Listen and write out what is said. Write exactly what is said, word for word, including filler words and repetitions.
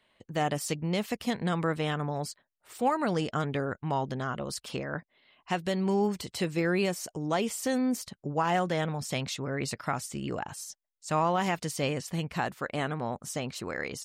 that a significant number of animals formerly under Maldonado's care have been moved to various licensed wild animal sanctuaries across the U S. So all I have to say is thank God for animal sanctuaries.